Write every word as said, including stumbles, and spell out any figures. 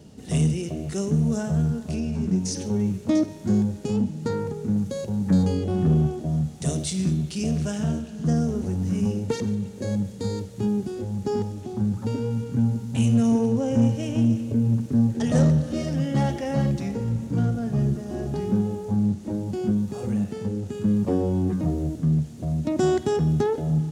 Let it go, I'll get it straight. Don't you give out love and hate. Ain't no way I love you like I do, mama, like I do. All right.